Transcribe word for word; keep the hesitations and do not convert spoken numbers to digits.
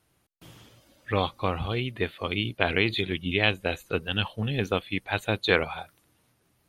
راهکارهای دفاعی برای جلوگیری از دست دادن خون اضافی پس از جراحت